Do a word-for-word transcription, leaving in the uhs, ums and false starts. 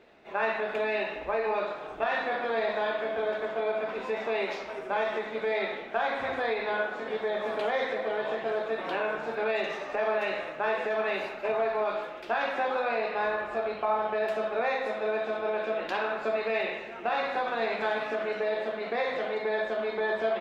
nine fifty-eight, right one, nine fifty-eight, nine fifty-eight, fifty-eight, fifty-six, nine fifty-eight, nine fifty-eight, nine fifty-eight, fifty-eight, fifty-eight, nine fifty-eight, seven eight, nine seventy-eight, right one, nine seventy-eight, nine seventy-eight, seventy-eight, seventy-eight, seventy-eight, nine seventy-eight, nine seventy-eight, nine seventy-eight, seventy-eight, seventy-eight, seventy-eight, seventy-eight, seventy-eight.